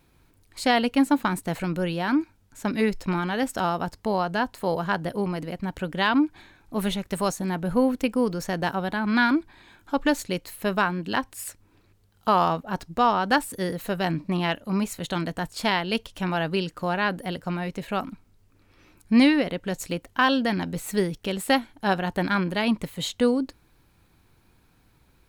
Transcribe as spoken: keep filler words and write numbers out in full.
Kärleken som fanns där från början, som utmanades av att båda två hade omedvetna program och försökte få sina behov tillgodosedda av en annan, har plötsligt förvandlats av att badas i förväntningar och missförståndet att kärlek kan vara villkorad eller komma utifrån. Nu är det plötsligt all denna besvikelse över att den andra inte förstod